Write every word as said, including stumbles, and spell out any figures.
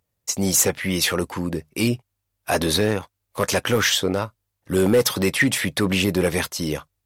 Smith s'appuyait sur le coude et, à deux heures, quand la cloche sonna, le maître d'études fut obligé de l'avertir.